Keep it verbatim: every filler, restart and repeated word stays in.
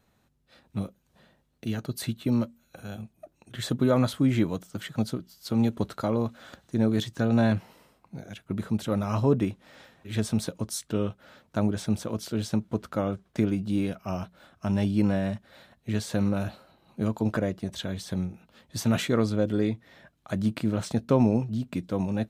No, já to cítím, když se podívám na svůj život, to všechno, co, co mě potkalo, ty neuvěřitelné, řekl bychom třeba náhody, že jsem se odstl tam, kde jsem se odstl, že jsem potkal ty lidi a, a ne jiné, že jsem, jo, konkrétně třeba, že, jsem, že se naši rozvedli a díky vlastně tomu, díky tomu, ne